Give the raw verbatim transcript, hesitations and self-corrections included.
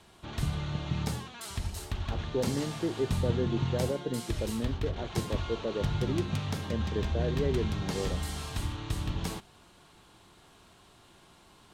Actualmente está dedicada principalmente a su faceta de actriz, empresaria y animadora.